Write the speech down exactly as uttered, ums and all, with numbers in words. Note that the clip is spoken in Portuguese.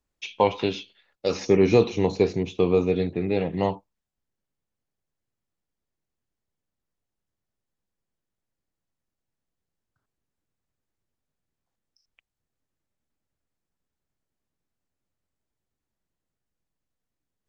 dispostas a receber os outros. Não sei se me estou a fazer entender ou não.